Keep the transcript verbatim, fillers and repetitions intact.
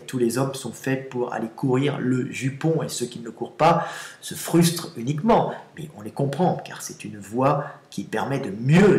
Tous les hommes sont faits pour aller courir le jupon et ceux qui ne le courent pas se frustrent uniquement. Mais on les comprend car c'est une voie qui permet de mieux